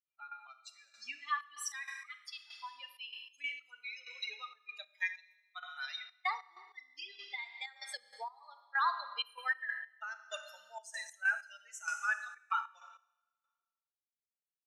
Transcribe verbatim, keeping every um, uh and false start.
ตามความเชื่อ You have to start acting upon your faith ผู้หญิงคนนี้รู้ดีว่ามันมีกำแพงปัญหาอยู่ That woman knew that there was a wall of problem before her ตามกฎของโมเสสแล้วเธอไม่สามารถเข้าไปปะปน